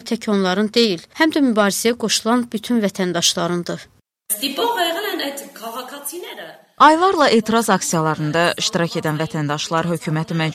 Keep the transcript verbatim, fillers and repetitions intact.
tək onların deyil, həm də mübarizəyə qoşulan bütün vətəndaşlarındır. Aylarla etiraz aksiyalarında iştirak edən vətəndaşlar hökuməti